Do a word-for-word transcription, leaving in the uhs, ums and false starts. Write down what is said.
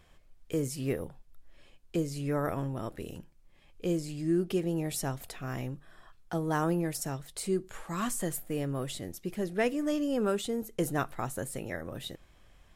is you, is your own well-being, is you giving yourself time, allowing yourself to process the emotions, because regulating emotions is not processing your emotions.